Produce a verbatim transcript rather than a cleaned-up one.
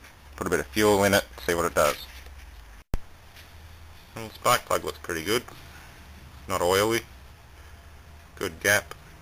put a bit of fuel in it, see what it does. And the spark plug looks pretty good, not oily, good gap.